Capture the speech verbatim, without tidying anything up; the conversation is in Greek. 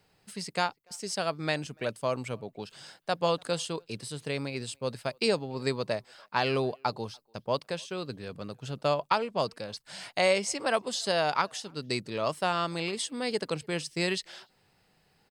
Φυσικά στις αγαπημένες σου πλατφόρμες όπου ακούς τα podcast σου, είτε στο streaming είτε στο Spotify ή οπουδήποτε αλλού ακούς τα podcast σου. Δεν ξέρω αν το ακούς από το Apple Podcast. Ε, σήμερα, όπως ε, άκουσες από τον τίτλο, θα μιλήσουμε για τα conspiracy theories